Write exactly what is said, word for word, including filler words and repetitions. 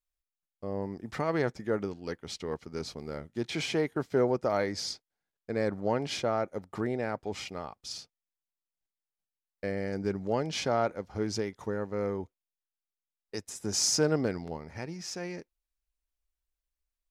Um, you probably have to go to the liquor store for this one, though. Get your shaker filled with ice and add one shot of green apple schnapps. And then one shot of Jose Cuervo. It's the cinnamon one. How do you say it?